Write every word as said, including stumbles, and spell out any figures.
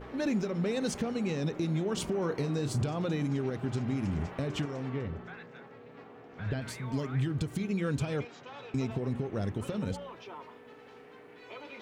Admitting that a man is coming in in your sport and that's dominating your records and beating you at your own game. That's like you're defeating your entire a quote-unquote radical feminist.